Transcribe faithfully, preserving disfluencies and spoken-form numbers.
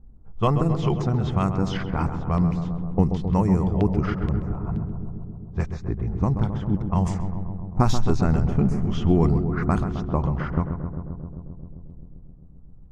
sondern zog seines Vaters Staatswams und neue rote Strümpfe an, setzte den Sonntagshut auf, fasste seinen fünf Fuß hohen Schwarzdornstock